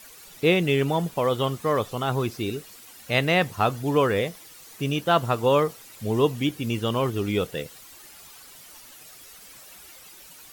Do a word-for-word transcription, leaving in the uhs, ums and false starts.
এই নিৰ্মম ষড়যন্ত্ৰ ৰচনা হৈছিল এনে ভাগবোৰৰে তিনিটা ভাগৰ মুৰব্বী তিনিজনৰ জৰিয়তে।